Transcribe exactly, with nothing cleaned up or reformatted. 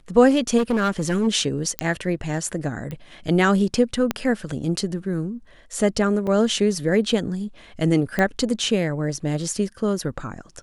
The boy had taken off his own shoes after he passed the guard, and now he tiptoed carefully into the room, set down the royal shoes very gently, and then crept to the chair where His Majesty's clothes were piled.